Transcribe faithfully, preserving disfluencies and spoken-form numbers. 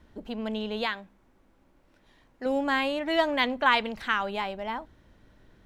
หรือพิมพ์มณีหรือยังรู้ไหมเรื่องนั้นกลายเป็นข่าวใหญ่ไปแล้ว